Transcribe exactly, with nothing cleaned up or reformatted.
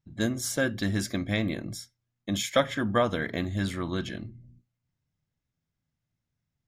then said to his companions, "Instruct your brother in his religion."